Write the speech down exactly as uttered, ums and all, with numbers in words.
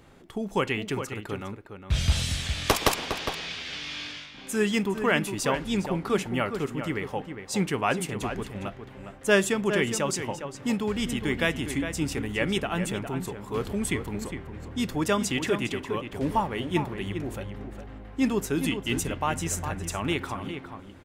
突破这一政策的可能。自印度突然取消印控克什米尔特殊地位后，性质完全就不同了。在宣布这一消息后，印度立即对该地区进行了严密的安全封锁和通讯封锁，意图将其彻底整合，同化为印度的一部分。印度此举引起了巴基斯坦的强烈抗议。